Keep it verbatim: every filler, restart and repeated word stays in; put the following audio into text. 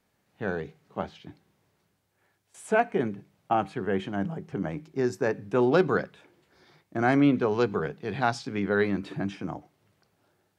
Harry, question. Second observation I'd like to make is that deliberate, and I mean deliberate, it has to be very intentional.